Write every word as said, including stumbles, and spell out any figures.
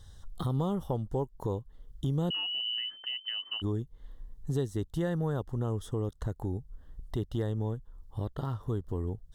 আমাৰ সম্পৰ্ক ইমান গৈ যে যেতিয়াই মই আপোনাৰ ওচৰত থাকোঁ তেতিয়াই মই হতাশ হৈ পৰোঁ।